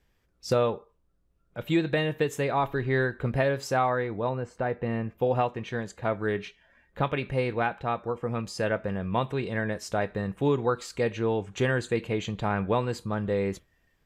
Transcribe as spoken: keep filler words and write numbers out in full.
So a few of the benefits they offer here: competitive salary, wellness stipend, full health insurance coverage, company paid laptop, work from home setup, and a monthly internet stipend, fluid work schedule, generous vacation time, wellness Mondays.